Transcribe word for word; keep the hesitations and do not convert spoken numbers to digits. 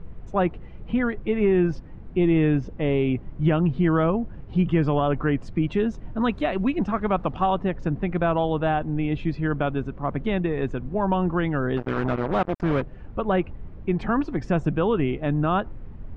It's like here it is. It is a young hero. He gives a lot of great speeches. And like, yeah, we can talk about the politics and think about all of that and the issues here about, is it propaganda, is it warmongering, or is there another level to it? But like, in terms of accessibility and not